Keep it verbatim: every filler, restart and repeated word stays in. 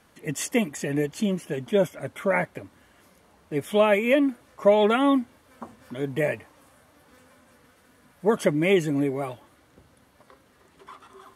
It stinks, and it seems to just attract them. They fly in, crawl down, they're dead. Works amazingly well.